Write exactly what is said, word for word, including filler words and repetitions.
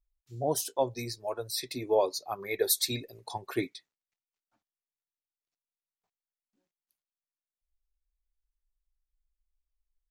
Most of these modern city walls are made of steel and concrete.